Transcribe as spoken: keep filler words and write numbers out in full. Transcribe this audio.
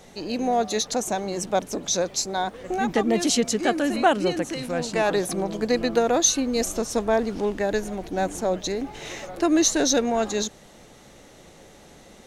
I młodzież czasami jest bardzo grzeczna. W internecie się czyta, więcej, to jest bardzo taki właśnie wulgaryzmów. Gdyby dorośli nie stosowali wulgaryzmów na co dzień, to myślę, że młodzież